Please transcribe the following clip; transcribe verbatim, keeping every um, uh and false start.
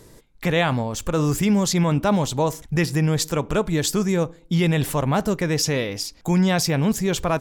Creamos, producimos y montamos voz desde nuestro propio estudio y en el formato que desees. Cuñas y anuncios para